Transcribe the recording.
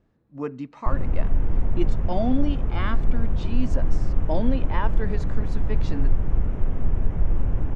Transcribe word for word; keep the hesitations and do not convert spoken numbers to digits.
would depart again. It's only after Jesus, only after his crucifixion, that